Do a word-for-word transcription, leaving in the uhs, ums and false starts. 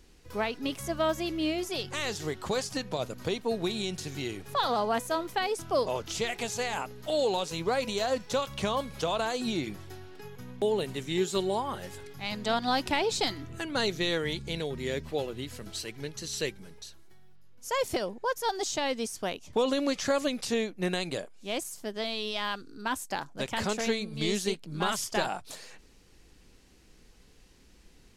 Great mix of Aussie music. As requested by the people we interview. Follow us on Facebook. Or check us out, all aussie radio dot com dot a u. All interviews are live. And on location. And may vary in audio quality from segment to segment. So, Phil, what's on the show this week? Well, then we're travelling to Nanango. Yes, for the um, muster. The, the Country, Country Music, Music Muster. muster.